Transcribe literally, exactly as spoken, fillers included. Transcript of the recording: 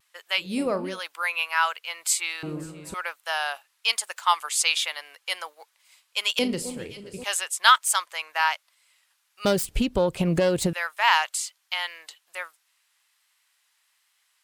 that you are really bringing out into sort of the into the conversation and in, in the in the industry, because it's not something that most people can go to their vet and their